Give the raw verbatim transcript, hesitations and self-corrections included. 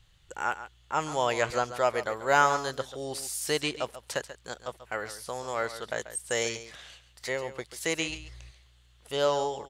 I, I don't know, I guess I'm driving around in the whole city of te of Arizona, or should I say Jailbreak City, Ville,